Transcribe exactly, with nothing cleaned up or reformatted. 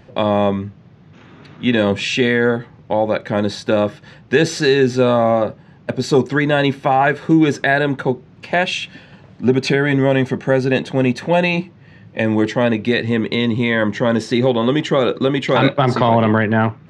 um, you know, share, all that kind of stuff. This is uh, episode three ninety-five. Who is Adam Kokesh? Libertarian running for president twenty twenty. And we're trying to get him in here. I'm trying to see. Hold on. Let me try to. Let me try. I'm, to I'm calling him right now.